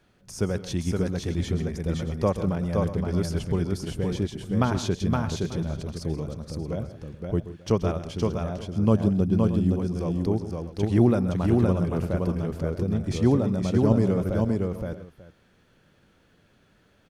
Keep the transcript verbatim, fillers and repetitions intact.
szövetségi közlekedési miniszter, a tartományi elnök, az összes politikus, és más se csináltak, szólalnak be, hogy csodálatos, csodálatos, nagyon-nagyon jó az autó, csak jó lenne már, hogy valamiről fel tudnánk feltenni, és jó lenne már, hogy amiről fel,